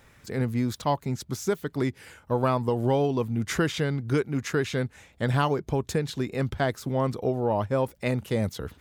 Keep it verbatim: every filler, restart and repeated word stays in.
Interviews talking specifically around the role of nutrition, good nutrition, and how it potentially impacts one's overall health and cancer.